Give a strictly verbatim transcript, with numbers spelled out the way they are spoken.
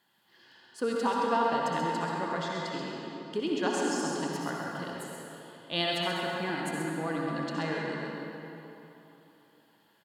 So we've talked about bedtime, we've talked about brushing your teeth. Getting dressed is sometimes hard for kids. And it's hard for parents in the morning when they're tired